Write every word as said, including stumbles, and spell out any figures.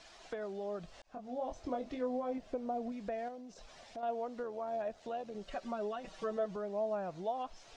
fair lord, have lost my dear wife and my wee bairns, and I wonder why I fled and kept my life, remembering all I have lost.